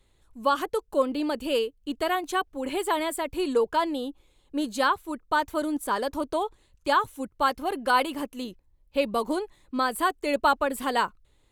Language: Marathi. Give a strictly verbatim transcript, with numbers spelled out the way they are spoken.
वाहतूक कोंडीमध्ये इतरांच्या पुढे जाण्यासाठी लोकांनी मी ज्या फुटपाथवरून चालत होतो त्या फुटपाथवर गाडी घातली हे बघून माझा तिळपापड झाला.